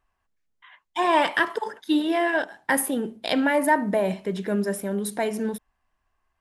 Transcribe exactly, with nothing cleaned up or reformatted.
É, a Turquia, assim, é mais aberta, digamos assim, é um dos países